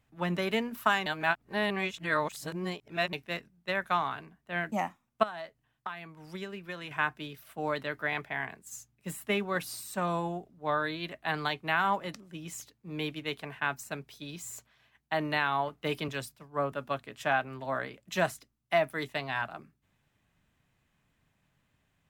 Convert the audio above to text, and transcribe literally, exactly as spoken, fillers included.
when they didn't find them, and suddenly they're gone. They're yeah. But I am really, really happy for their grandparents because they were so worried. And like now, at least maybe they can have some peace. And now they can just throw the book at Chad and Lori, just everything at them.